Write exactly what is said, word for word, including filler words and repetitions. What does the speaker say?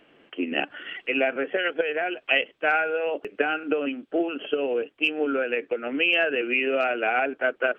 La Reserva Federal ha estado dando impulso o estímulo a la economía debido a la alta tasa